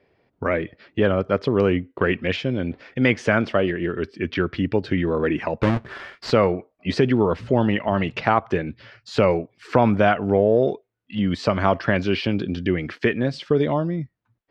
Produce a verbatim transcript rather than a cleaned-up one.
Right. Yeah, no, that's a really great mission, and it makes sense, right? You're, you're it's, it's your people who you're already helping. So you said you were a former Army captain. So from that role, you somehow transitioned into doing fitness for the Army?